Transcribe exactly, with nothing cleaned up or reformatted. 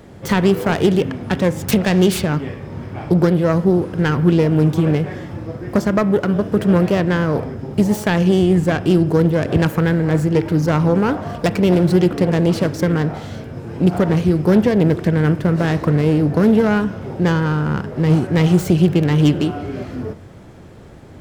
taarifa ili atatenganisha ugonjwa huu na ule mwingine, kwa sababu ambapo tumeongea nao hizi sahihi za hii ugonjwa inafanana na zile tu za homa, lakini ni mzuri kutenganisha kusema niko na hii ugonjwa, nimekutana na mtu ambaye ako na hii ugonjwa na na, na hisi hivi na hivi.